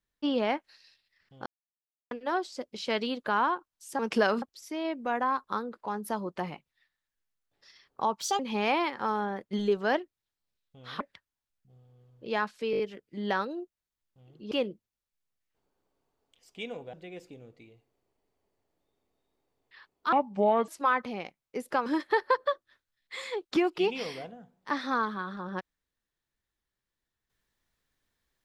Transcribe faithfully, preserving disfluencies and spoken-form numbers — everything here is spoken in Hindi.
है हम्म। मानव श- शरीर का स- मतलब सबसे बड़ा अंग कौन सा होता है? ऑप्शन है लिवर, हम्म। हार्ट, हम्म। या फिर लंग, हम्म। स्किन। स्किन होगा, जगह स्किन होती है। आप बहुत स्मार्ट है इसका क्योंकि स्किन ही होगा ना। हाँ हाँ हाँ हाँ